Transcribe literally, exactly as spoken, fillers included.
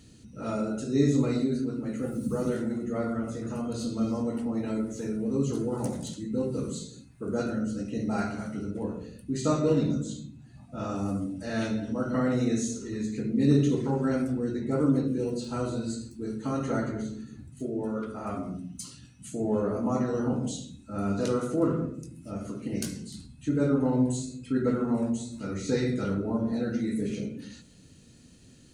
Uh, to the days of my youth with my twin brother, and we would drive around Saint Thomas, and my mom would point out and say, well, those are war homes. We built those for veterans when they came back after the war. We stopped building those. Um, and Mark Carney is, is committed to a program where the government builds houses with contractors for, um, for uh, modular homes uh, that are affordable uh, for Canadians. Two-bedroom homes, three-bedroom homes that are safe, that are warm, energy efficient.